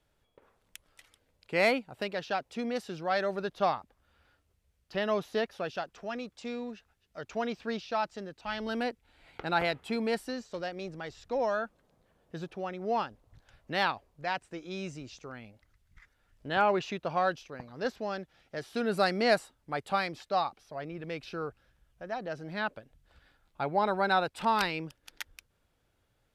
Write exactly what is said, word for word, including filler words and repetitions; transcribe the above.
Okay, I think I shot two misses right over the top. ten oh six, so I shot twenty-two or twenty-three shots in the time limit, and I had two misses, so that means my score is a twenty-one. Now, that's the easy string. Now we shoot the hard string. On this one, as soon as I miss, my time stops, so I need to make sure that that doesn't happen. I want to run out of time